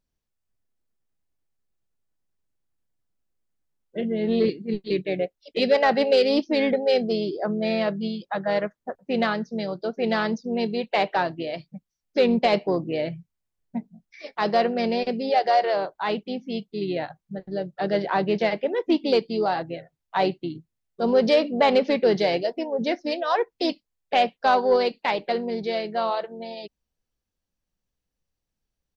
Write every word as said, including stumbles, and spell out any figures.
Related है। Even अभी मेरी फील्ड में भी, मैं अभी अगर फिनांस में हूँ तो फिनांस में भी टेक आ गया है, फिनटेक हो गया है। अगर मैंने भी अगर आईटी सीख लिया, मतलब अगर आगे जाके मैं सीख लेती हूँ आगे आईटी, तो मुझे एक बेनिफिट हो जाएगा कि मुझे फिन और टेक टेक का वो एक टाइटल मिल जाएगा, और मैं